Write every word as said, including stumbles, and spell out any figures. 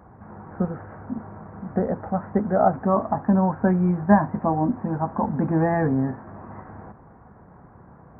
sort of bit of plastic that I've got, I can also use that if I want to, if I've got bigger areas.